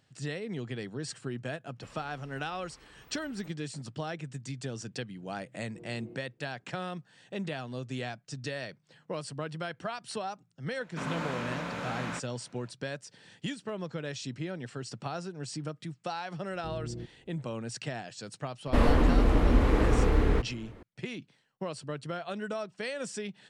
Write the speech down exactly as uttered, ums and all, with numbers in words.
today and you'll get a risk-free bet up to five hundred dollars. Terms and conditions apply. Get the details at W Y N N bet dot com and download the app today. We're also brought to you by PropSwap, America's number one app to buy and sell sports bets. Use promo code S G P on your first deposit and receive up to five hundred dollars in bonus cash. That's prop swap dot com. S G P. We're also brought to you by Underdog Fantasy.